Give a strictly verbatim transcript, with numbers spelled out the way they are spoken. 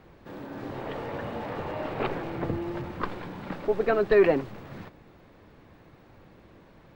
What are we going to do then?